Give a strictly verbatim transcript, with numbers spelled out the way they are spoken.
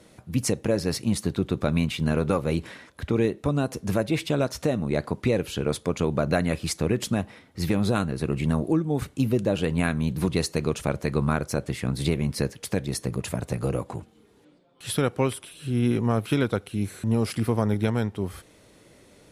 wiceprezes Instytutu Pamięci Narodowej, który ponad dwadzieścia lat temu jako pierwszy rozpoczął badania historyczne związane z rodziną Ulmów i wydarzeniami dwudziestego czwartego marca tysiąc dziewięćset czterdziestego czwartego roku. Historia Polski ma wiele takich nieuszlifowanych diamentów.